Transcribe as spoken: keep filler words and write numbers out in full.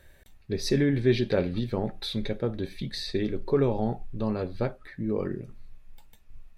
Les cellules végétales vivantes sont capables de fixer le colorant dans la vacuole.